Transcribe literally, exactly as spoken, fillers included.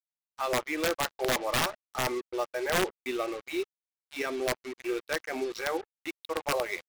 a la vila va col·laborar amb l'Ateneu Vilanoví i amb la Biblioteca Museu Víctor Balaguer.